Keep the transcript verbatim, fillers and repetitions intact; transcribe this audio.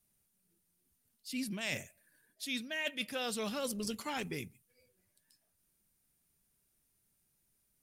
She's mad. She's mad because her husband's a crybaby.